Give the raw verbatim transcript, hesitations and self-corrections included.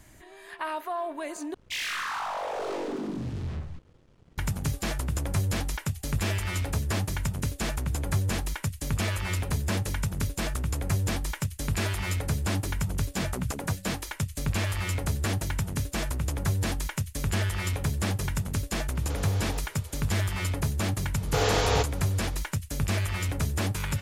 I've always known.